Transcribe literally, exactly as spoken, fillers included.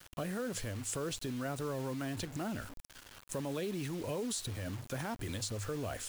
I heard of him first in rather a romantic manner, from a lady who owes to him the happiness of her life.